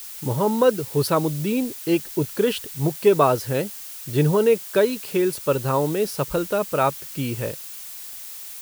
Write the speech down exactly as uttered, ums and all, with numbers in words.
मोहम्मद हुसामुद्दीन एक उत्कृष्ट मुक्केबाज हैं जिन्होंने कई खेल स्पर्धाओं में सफलता प्राप्त की है।